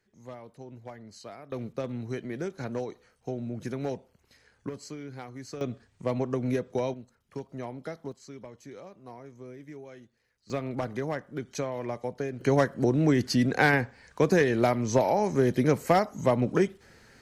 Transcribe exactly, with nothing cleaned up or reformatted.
vào thôn Hoành, xã Đồng Tâm, huyện Mỹ Đức, Hà Nội hôm chín tháng một. Luật sư Hà Huy Sơn và một đồng nghiệp của ông thuộc nhóm các luật sư bào chữa nói với vê o a rằng bản kế hoạch được cho là có tên kế hoạch bốn một chín A có thể làm rõ về tính hợp pháp và mục đích.